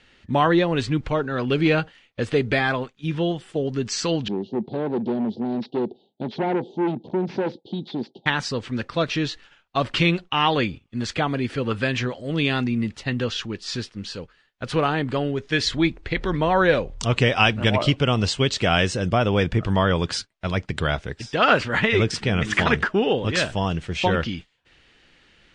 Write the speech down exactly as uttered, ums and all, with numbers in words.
Mario and his new partner Olivia as they battle evil folded soldiers, repair the damaged landscape, and try to free Princess Peach's castle from the clutches of King Ali in this comedy-filled adventure only on the Nintendo Switch system. So that's what I am going with this week, Paper Mario. Okay, I'm going to keep it on the Switch, guys. And by the way, the Paper Mario looks, I like the graphics. It does, right? It looks kind of fun. It's kind of cool. It looks yeah. fun for sure. Funky.